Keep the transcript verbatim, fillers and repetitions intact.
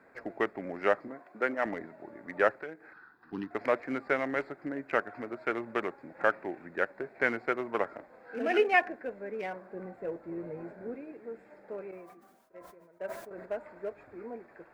Всичко, което можахме, да няма избори. Видяхте, по никакъв начин не се намесахме и чакахме да се разберат. Но както видяхте, те не се разбраха. Има ли някакъв вариант да не се отиде на избори във втория или третия мандат? Според вас изобщо има ли такъв